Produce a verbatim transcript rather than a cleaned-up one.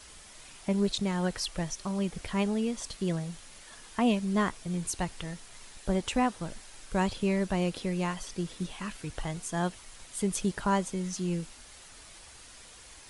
and which now expressed only the kindliest feeling. I am not an inspector, but a traveler, brought here by a curiosity he half repents of, since he causes you